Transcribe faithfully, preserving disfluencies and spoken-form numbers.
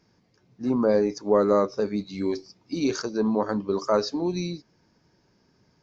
Limer i twalaḍ tavidyut i yexdem Muḥend Belqasem ur iyi-d-tefkiḍ.